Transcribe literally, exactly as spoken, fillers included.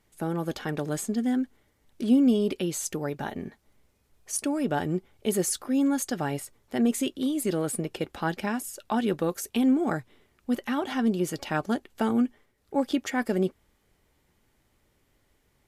phone all the time to listen to them, you need a Story Button. Story Button is a screenless device that makes it easy to listen to kid podcasts, audiobooks, and more without having to use a tablet, phone, or keep track of any